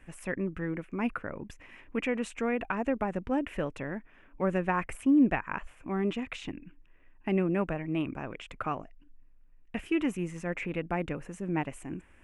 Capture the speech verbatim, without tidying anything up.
a certain brood of microbes, which are destroyed either by the blood filter or the vaccine bath or injection. I know no better name by which to call it. A few diseases are treated by doses of medicine,